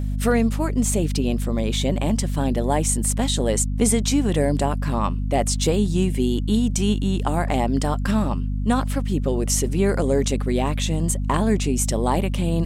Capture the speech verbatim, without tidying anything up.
For important safety information and to find a licensed specialist, visit Juvederm dot com. That's J U V E D E R M dot com. Not for people with severe allergic reactions, allergies to lidocaine,